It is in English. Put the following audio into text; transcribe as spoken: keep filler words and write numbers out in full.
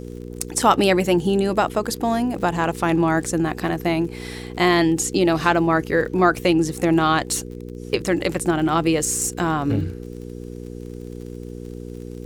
taught me everything he knew about focus pulling, about how to find marks and that kind of thing, and you know how to mark your mark things if they're not if they're if it's not an obvious um, mm.